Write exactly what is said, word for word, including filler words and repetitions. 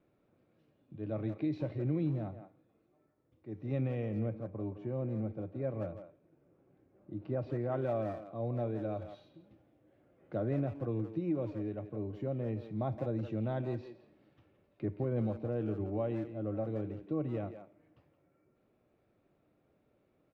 de la riqueza genuina que tiene nuestra producción y nuestra tierra, y que hace gala a una de las cadenas productivas y de las producciones más tradicionales que puede mostrar el Uruguay a lo largo de la historia.